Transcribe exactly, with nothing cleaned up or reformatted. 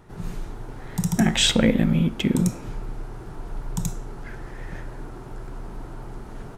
Actually, let me do